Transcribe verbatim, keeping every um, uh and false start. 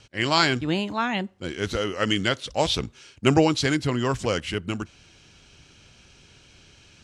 Ain't lying. You ain't lying. It's, uh, I mean, that's awesome. Number one, San Antonio, our flagship. Number